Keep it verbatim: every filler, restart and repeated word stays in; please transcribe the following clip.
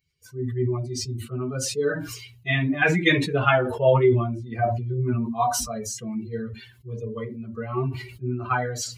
three green ones you see in front of us here. And as you get into the higher quality ones, you have the aluminum oxide stone here with the white and the brown. And then the higher